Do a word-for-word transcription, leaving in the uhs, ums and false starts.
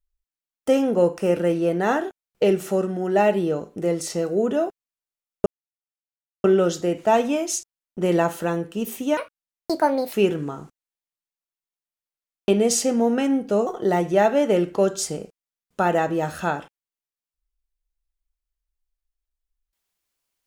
Tengo que rellenar el formulario del seguro con los detalles de la franquicia y con mi firma. En ese momento, la llave del coche para viajar.